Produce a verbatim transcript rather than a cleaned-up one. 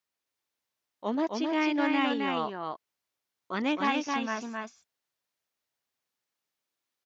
お間違いのないようお願いします。